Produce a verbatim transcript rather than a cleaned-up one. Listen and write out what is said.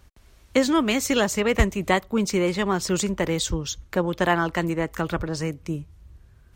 És només si la seva identitat coincideix amb els seus interessos, que votaran el candidat que els representi.